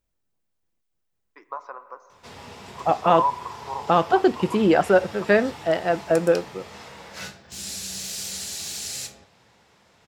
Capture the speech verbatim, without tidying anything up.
مثلا بس أ- أ- اتصالات الطرق. اعتقد كتير، اصل ف- فاهم. أ- أ- أ- ب-